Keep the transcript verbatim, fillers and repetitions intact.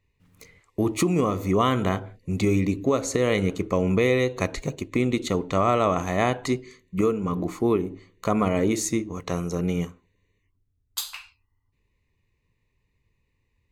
Uchumi wa viwanda ndio ilikuwa sera yenye kipaumbele katika kipindi cha utawala wa hayati John Magufuli kama rais wa Tanzania.